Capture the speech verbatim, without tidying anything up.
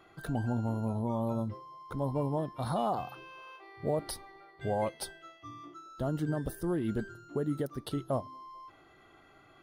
Come on, come on, come on, come on, come on, come on, come on. Aha! What? What? Dungeon number three, but where do you get the key? Oh.